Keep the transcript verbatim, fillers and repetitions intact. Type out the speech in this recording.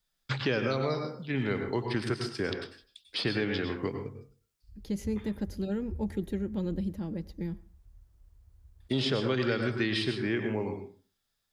Yani ama bilmiyorum. O kültür tutuyor. Bir şey demeyeceğim bu konuda. Kesinlikle katılıyorum. O kültür bana da hitap etmiyor. İnşallah ileride değişir diye umalım.